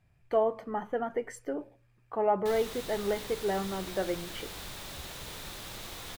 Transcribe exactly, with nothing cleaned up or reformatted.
taught mathematics to, collaborated and lived with Leonardo da Vinci.